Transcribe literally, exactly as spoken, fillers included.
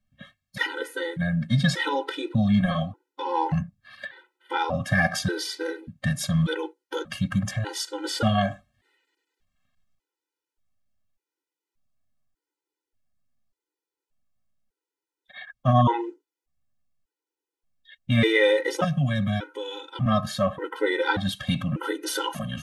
kind of thing. And it just helped people, you know, um, file taxes and did some little bookkeeping tasks on the side. Um, yeah, yeah, it's like a web app, but I'm not the software creator. I just pay people to create the software.